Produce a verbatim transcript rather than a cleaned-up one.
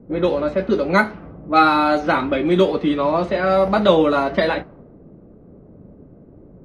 bảy mươi độ nó sẽ tự động ngắt, và giảm bảy mươi độ thì nó sẽ bắt đầu là chạy lại.